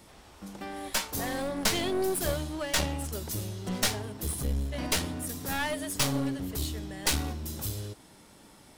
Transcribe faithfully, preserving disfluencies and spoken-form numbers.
Mountains of waves floating in the Pacific, surprises for the fishermen.